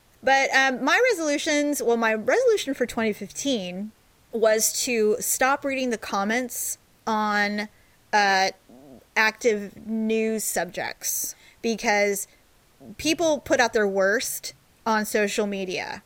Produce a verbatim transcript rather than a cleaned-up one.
But um, my resolutions, well, my resolution for twenty fifteen was to stop reading the comments on uh, active news subjects, because people put out their worst on social media.